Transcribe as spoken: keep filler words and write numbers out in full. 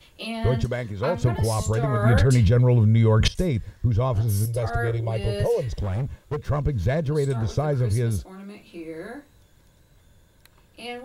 And Deutsche Bank is also cooperating start, with the Attorney General of New York State, whose office is investigating Michael Cohen's claim that Trump exaggerated the size of his ornament here. And